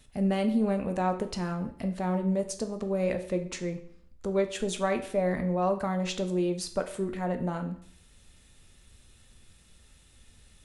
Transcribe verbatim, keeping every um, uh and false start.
And then he went without the town, and found in midst of the way a fig tree, the which was right fair and well garnished of leaves, but fruit had it none.